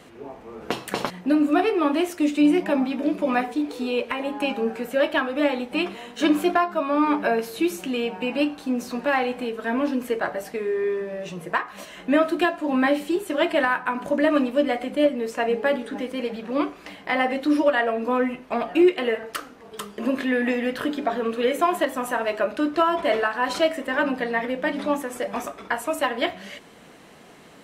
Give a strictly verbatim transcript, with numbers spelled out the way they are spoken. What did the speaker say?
Donc vous m'avez demandé ce que j'utilisais comme biberon pour ma fille qui est allaitée. Donc c'est vrai qu'un bébé allaité, je ne sais pas comment euh, sucent les bébés qui ne sont pas allaités. Vraiment je ne sais pas parce que je ne sais pas. Mais en tout cas pour ma fille, c'est vrai qu'elle a un problème au niveau de la tétée. Elle ne savait pas du tout téter les biberons. Elle avait toujours la langue en, en U. Elle... Donc le, le, le truc qui partait dans tous les sens. Elle s'en servait comme totote, elle l'arrachait, et cetera. Donc elle n'arrivait pas du tout à s'en servir.